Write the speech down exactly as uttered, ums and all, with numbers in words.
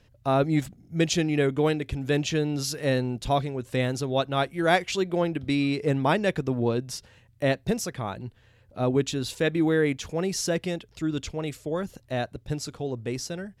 Um, you've mentioned, you know, going to conventions and talking with fans and whatnot. You're actually going to be in my neck of the woods at Pensacon, uh, which is February twenty-second through the twenty-fourth at the Pensacola Bay Center.